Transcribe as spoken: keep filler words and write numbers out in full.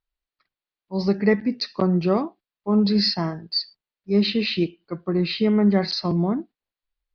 Pels decrèpits com jo, bons i sans, i eixe xic que pareixia menjar-se el món...